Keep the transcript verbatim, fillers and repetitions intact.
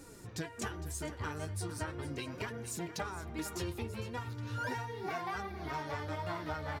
Tanzen alle zusammen den ganzen Tag bis tief in die Nacht. La, la, la, la, la, la, la, la.